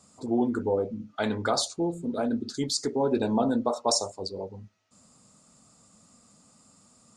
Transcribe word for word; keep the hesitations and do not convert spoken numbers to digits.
Wohngebäuden, einem Gasthof und einem Betriebsgebäude der Mannenbach Wasserversorgung.